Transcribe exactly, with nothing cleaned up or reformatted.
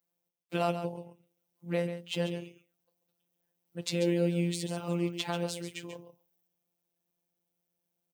Blood, red jelly, material used in a holy chalice ritual.